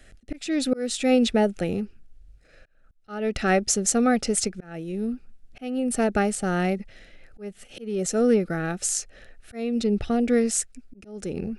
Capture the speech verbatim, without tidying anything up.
The pictures were a strange medley. Autotypes of some artistic value, hanging side by side with hideous oleographs, framed in ponderous gilding.